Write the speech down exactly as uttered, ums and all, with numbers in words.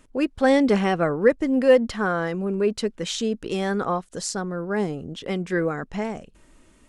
We planned to have a rippin' good time when we took the sheep in off the summer range and drew our pay.